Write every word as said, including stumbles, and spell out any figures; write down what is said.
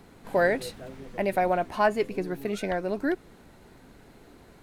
record, and if I want to pause it because we're finishing our little group,